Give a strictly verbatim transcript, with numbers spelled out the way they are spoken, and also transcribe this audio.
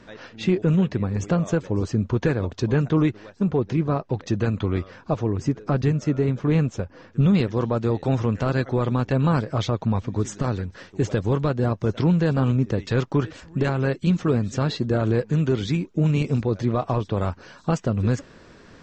și, în ultima instanță, folosind puterea Occidentului împotriva Occidentului, a folosit agenții de influență. Nu e vorba de o confruntare cu armate mari, așa cum a făcut Stalin. Este vorba de a pătrunde în anumite cercuri, de a le influența și de a le îndârji unii împotriva altora. Asta numesc